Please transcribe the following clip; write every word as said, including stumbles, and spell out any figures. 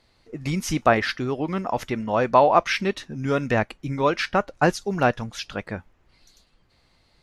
Dient sie bei Störungen auf dem Neubauabschnitt Nürnberg–Ingolstadt als Umleitungsstrecke.